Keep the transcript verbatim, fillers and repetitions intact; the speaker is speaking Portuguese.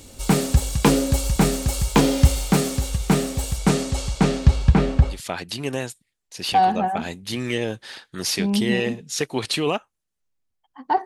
De fardinha, né? Você tinha que usar Aham. fardinha, não sei o quê. Uhum. Você curtiu lá?